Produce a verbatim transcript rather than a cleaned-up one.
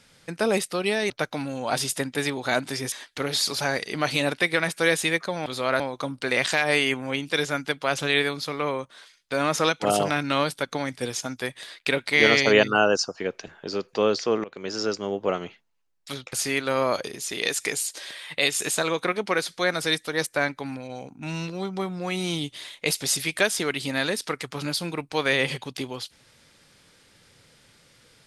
Cuenta la historia y está como asistentes dibujantes y es, pero es, o sea, imaginarte que una historia así de como, pues ahora como compleja y muy interesante pueda salir de un solo, de una sola Wow, persona, ¿no? Está como interesante. Creo yo no sabía que, nada de eso, fíjate. Eso, todo esto, lo que me dices es nuevo para mí. pues sí, lo, eh, sí, es que es, es, es algo, creo que por eso pueden hacer historias tan como muy, muy, muy específicas y originales, porque pues no es un grupo de ejecutivos